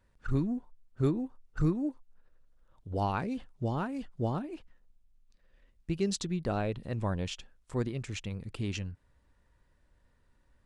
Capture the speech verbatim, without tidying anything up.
Who? Who? Who? Why? Why? Why? Begins to be dyed and varnished for the interesting occasion.